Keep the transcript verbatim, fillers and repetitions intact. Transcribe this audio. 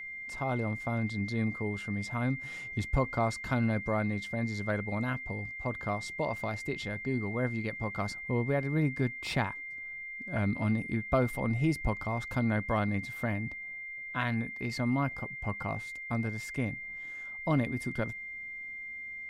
entirely on phones and Zoom calls from his home. His podcast, Conan O'Brien Needs Friends, is available on Apple Podcasts, Spotify, Stitcher, Google, wherever you get podcasts. Well, we had a really good chat um, on both on his podcast, Conan O'Brien Needs a Friend, and it's on my podcast, Under the Skin. On it, we talked about